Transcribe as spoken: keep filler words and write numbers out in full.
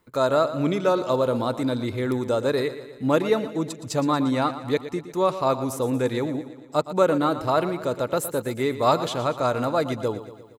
ಕಾರ ಮುನಿಲಾಲ್ ಅವರ ಮಾತಿನಲ್ಲಿ ಹೇಳುವುದಾದರೆ, ಮರಿಯಂ ಉಜ್ ಝಮಾನಿಯ ವ್ಯಕ್ತಿತ್ವ ಹಾಗೂ ಸೌಂದರ್ಯವು ಅಕ್ಬರನ ಧಾರ್ಮಿಕ ತಟಸ್ಥತೆಗೆ ಭಾಗಶಃ ಕಾರಣವಾಗಿದ್ದವು.